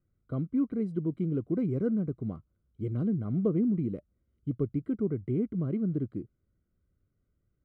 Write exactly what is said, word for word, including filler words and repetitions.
Computerised புக்கிங்ல கூட error நடக்குமா? என்னால நம்பவே முடியல. இப்ப டிக்கெட்டோட டேட் மாறி வந்திருக்கு.